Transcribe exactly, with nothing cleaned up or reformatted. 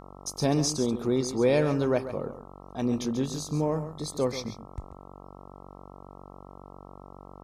This tends to increase wear on the record and introduces more distortion.